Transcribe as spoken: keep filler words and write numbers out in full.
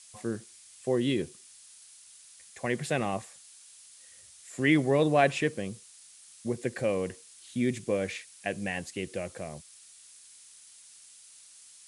offer for you. twenty percent off, free worldwide shipping with the code HugeBush at manscaped dot com.